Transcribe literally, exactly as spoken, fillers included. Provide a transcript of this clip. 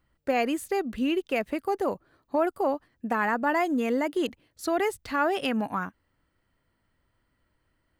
ᱯᱮᱹᱨᱤᱥ ᱨᱮ ᱵᱷᱤᱲ ᱠᱮᱯᱷ ᱠᱚᱫᱚ ᱦᱚᱲ ᱠᱚ ᱫᱟᱬᱟ ᱵᱟᱲᱟᱭ ᱧᱮᱞ ᱞᱟᱹᱜᱤᱫ ᱥᱚᱨᱮᱥ ᱴᱷᱟᱶ ᱮ ᱮᱢᱚᱜᱼᱟ ᱾